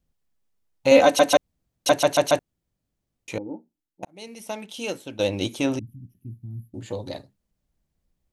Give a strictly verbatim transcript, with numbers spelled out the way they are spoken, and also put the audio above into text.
E, aç aç aç aç aç aç aç bu. Ya benim lisem iki yıl sürdü. Yani iki yıl sürmüş oldu yani.